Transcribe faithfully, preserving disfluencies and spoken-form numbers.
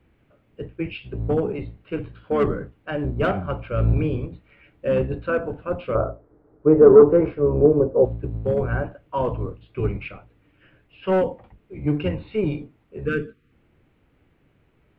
at which the bow is tilted forward. And yan hatra means uh, the type of hatra with a rotational movement of the bow hand outwards during shot. So you can see that